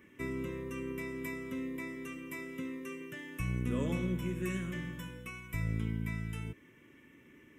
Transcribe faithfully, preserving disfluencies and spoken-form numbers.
Don't give in.